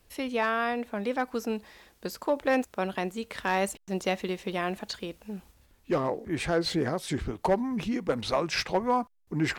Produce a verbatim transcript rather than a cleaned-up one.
Filialen von Leverkusen bis Koblenz, Bonn-Rhein-Sieg-Kreis sind sehr viele Filialen vertreten. Ja, ich heiße Sie herzlich willkommen hier beim Salzstreuer und ich